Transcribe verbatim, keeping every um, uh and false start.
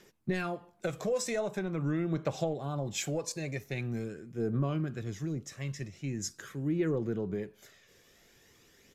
Now, of course, the elephant in the room with the whole Arnold Schwarzenegger thing, the, the moment that has really tainted his career a little bit,